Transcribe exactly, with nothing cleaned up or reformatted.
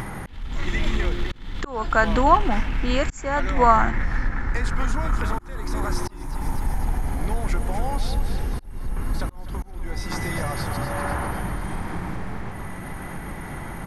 Тока дому, версия два. Est-ce besoin de présenter Alexandre Astier? Non, je pense. Certains d'entre vous ont dû assister hier à ce